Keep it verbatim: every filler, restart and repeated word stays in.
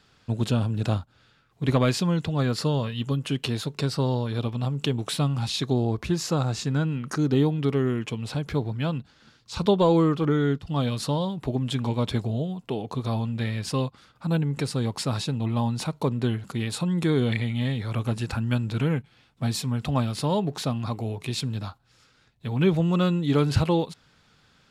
보고자 합니다. 우리가 말씀을 통하여서 이번 주 계속해서 여러분 함께 묵상하시고 필사하시는 그 내용들을 좀 살펴보면 사도 바울을 통하여서 복음 증거가 되고 또 그 가운데에서 하나님께서 역사하신 놀라운 사건들, 그의 선교 여행의 여러 가지 단면들을 말씀을 통하여서 묵상하고 계십니다. 오늘 본문은 이런 사도